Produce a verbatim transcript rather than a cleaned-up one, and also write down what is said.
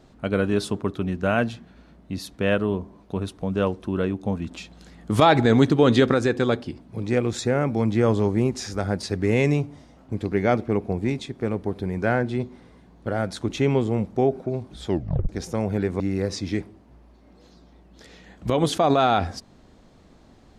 Agradeço a oportunidade e espero corresponder à altura aí o convite. Wagner, muito bom dia, prazer tê-lo aqui. Bom dia, Luciano, bom dia aos ouvintes da Rádio C B N. Muito obrigado pelo convite, pela oportunidade para discutirmos um pouco sobre a questão relevante de E S G. Vamos falar